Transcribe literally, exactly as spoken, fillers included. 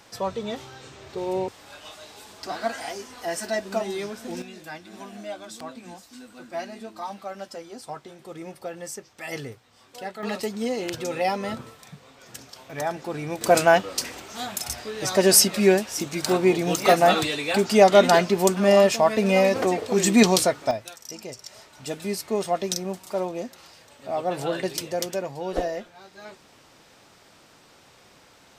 Shorting है तो तो अगर ऐसा टाइप का उन्नीस नाइनटीन वोल्ट में अगर शॉर्टिंग हो तो पहले जो काम करना चाहिए शॉर्टिंग को रिमूव करने से पहले क्या करना चाहिए, ये जो रैम है रैम को रिमूव करना है, इसका जो सीपीयू है सीपीयू को भी रिमूव करना है, क्योंकि अगर नाइनटी वोल्ट में शॉर्टिंग है तो कुछ भी हो सकता है। ठीक है, जब भी इसको शॉर्टिंग रिमूव करोगे अगर वोल्टेज इधर उधर हो जाए